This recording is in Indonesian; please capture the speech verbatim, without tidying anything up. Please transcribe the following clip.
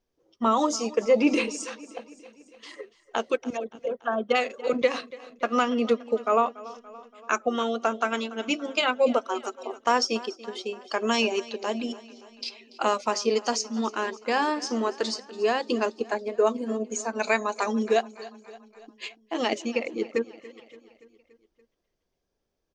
Mau sih kerja di desa. Aku tinggal di desa aja udah tenang hidupku. Kalau aku mau tantangan yang lebih, mungkin aku bakal ke kota sih gitu sih. Karena ya itu tadi, uh, fasilitas semua ada, semua tersedia, tinggal kitanya doang yang bisa ngerem atau enggak. Ya nggak sih kayak gitu.